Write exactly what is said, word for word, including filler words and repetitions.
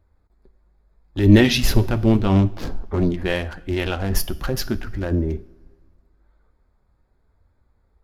Les neiges y sont abondantes en hiver et elles restent presque toute l'année.